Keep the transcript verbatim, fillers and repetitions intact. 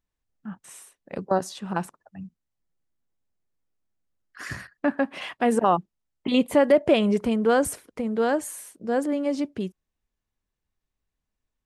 Nossa, eu gosto de churrasco também. Mas, ó, pizza depende. Tem duas, tem duas, duas linhas de pizza.